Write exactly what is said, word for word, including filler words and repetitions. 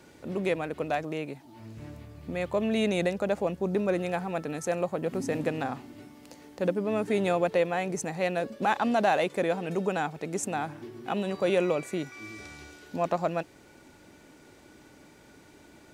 duggee Malicounda ak léegi mais comme lii nii dañ ko defoon pour dimbali ñi nga xamante ne seen loxo jotul seen gannaaw te depuis ba ma fii ñëw ba tey maa ngi gis ne xëy na ba am na daal ay kër yoo xam ne dugg naa fa te gis naa am na ñu ko yellool fii moo taxoon man